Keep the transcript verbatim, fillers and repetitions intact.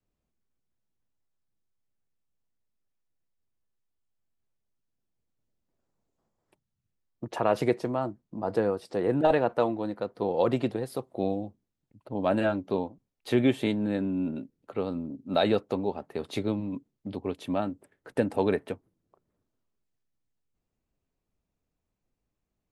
잘 아시겠지만 맞아요. 진짜 옛날에 갔다 온 거니까 또 어리기도 했었고 또 마냥 또 즐길 수 있는 그런 나이였던 것 같아요. 지금도 그렇지만 그땐 더 그랬죠.